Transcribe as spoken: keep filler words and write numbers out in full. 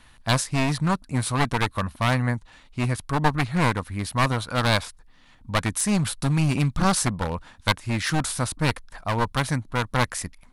As he is not in solitary confinement, he has probably heard of his mother's arrest, but it seems to me impossible that he should suspect our present perplexity.